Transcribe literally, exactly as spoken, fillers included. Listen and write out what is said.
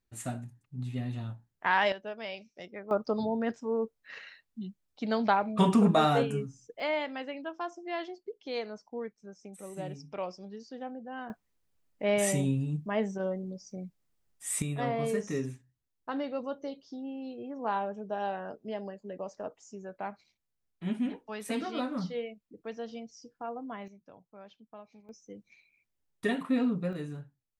sabe? De viajar. Ah, eu também. É que agora eu tô num momento que não dá muito pra fazer Conturbado. isso. É, mas ainda faço viagens pequenas, curtas, assim, pra lugares Sim. próximos. Isso já me dá é, Sim. mais ânimo, assim. Sim, não, com Mas, certeza. amigo, eu vou ter que ir lá ajudar minha mãe com o negócio que ela precisa, tá? Uhum, Depois a sem problema. gente, depois a gente se fala mais, então. Foi ótimo falar com você. Tranquilo, beleza.